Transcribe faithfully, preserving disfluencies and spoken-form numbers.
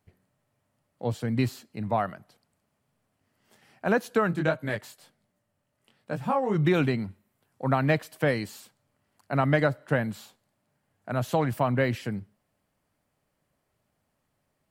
also in this environment. And let's turn to that next. That how are we building on our next phase and our mega trends and our solid foundation